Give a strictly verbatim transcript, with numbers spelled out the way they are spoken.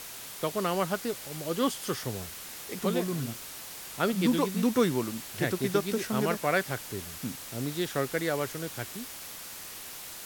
তখন আমার হাতে অজস্র সময়। একটু বলুন না, আমি দুটোই বলুন। আমার পাড়ায় থাকতেই না, আমি যে সরকারি আবাসনে থাকি